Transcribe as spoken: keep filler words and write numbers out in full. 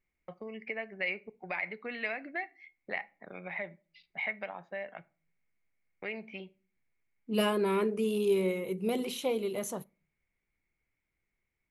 على طول كده زيكم وبعد كل وجبة؟ لا، ما بحبش، بحب العصاير اكتر. وانتي؟ لا، انا عندي ادمان للشاي للاسف.